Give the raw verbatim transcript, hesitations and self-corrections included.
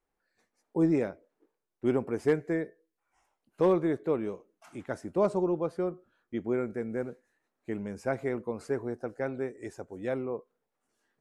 Hoy día tuvieron presente todo el directorio y casi toda su agrupación y pudieron entender que el mensaje del Consejo y este alcalde es apoyarlo